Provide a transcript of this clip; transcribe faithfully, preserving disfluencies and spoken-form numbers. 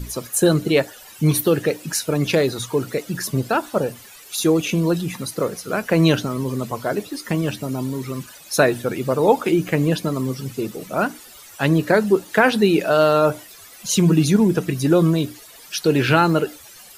в центре не столько X-франчайза, сколько X-метафоры, все очень логично строится, да? Конечно, нам нужен Апокалипсис, конечно, нам нужен Сайфер и Варлок, и, конечно, нам нужен Фейбл, да? Они как бы... Каждый э, символизирует определенный, что ли, жанр